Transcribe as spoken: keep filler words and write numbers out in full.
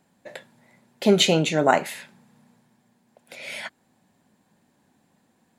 can change your life.